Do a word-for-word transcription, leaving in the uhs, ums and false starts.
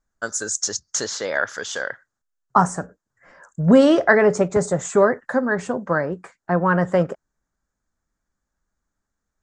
to, to share for sure. Awesome. We are going to take just a short commercial break. I want to thank